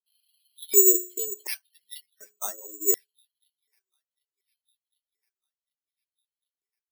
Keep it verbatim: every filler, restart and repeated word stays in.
She was team captain in her final year.